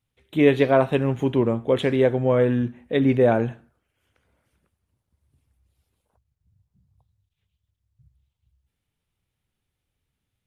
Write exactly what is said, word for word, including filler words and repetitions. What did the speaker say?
quieres llegar a hacer en un futuro? ¿Cuál sería como el, el ideal?